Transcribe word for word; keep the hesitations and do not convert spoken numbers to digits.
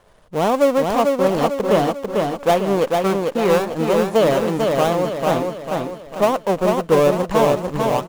While they were While tossing up the bed, the bed, dragging it first here and then there in the trial of strength, brought open the door of the palace and walked